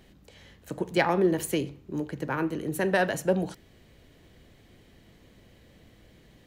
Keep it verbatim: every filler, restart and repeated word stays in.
فدي عوامل نفسيه ممكن تبقى عند الانسان بقى باسباب مختلفه.